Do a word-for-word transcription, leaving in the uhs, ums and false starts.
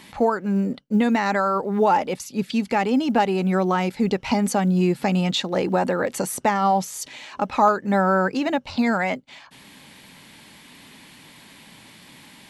important no matter what. If if you've got anybody in your life who depends on you financially, whether it's a spouse, a partner, even a parent,